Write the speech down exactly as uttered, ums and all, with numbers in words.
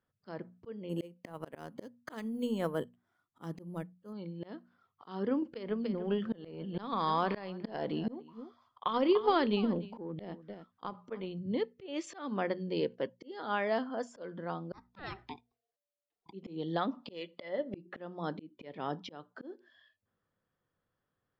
கற்பு நிலை தவறாத கன்னி அவள். அது மட்டும் இல்லை, அரும் பெரும் நூல்களை எல்லாம் ஆராய்ந்து அறியும் அறிவாளியும் கூட அப்படின்னு பேசாமடந்தைய பத்தி அழகா சொல்றாங்க. இதையெல்லாம் கேட்ட விக்ரமாதித்ய ராஜாக்கு